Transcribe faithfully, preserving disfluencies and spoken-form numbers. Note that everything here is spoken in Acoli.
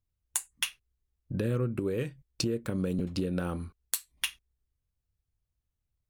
Dero dwe tye ka menyo dye nam.